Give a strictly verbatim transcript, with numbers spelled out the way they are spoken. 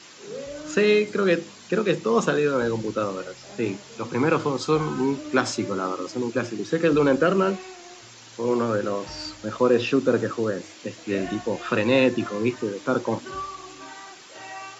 Sí, creo que, creo que todos salieron de computadoras. Sí, los primeros son, son un clásico, la verdad, son un clásico. Y sé que el Doom Eternal fue uno de los mejores shooters que jugué. Este, del tipo frenético, ¿viste? De estar con